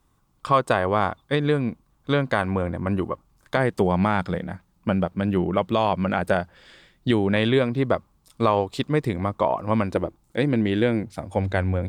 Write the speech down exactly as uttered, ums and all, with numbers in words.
เข้าใจว่าเอ้ยเรื่องเรื่องการเมืองเนี่ยมันอยู่แบบใกล้ตัวมากเลยนะมันแบบมันอยู่รอบๆมันอาจจะอยู่ในเรื่องที่แบบเราคิดไม่ถึงมาก่อนว่ามันจะแบบเอ้ยมันมีเรื่องสังคมการเมือง